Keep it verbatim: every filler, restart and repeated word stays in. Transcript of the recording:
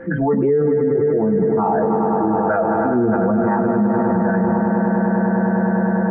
Because we're nearly to the foreign tide, about two and one half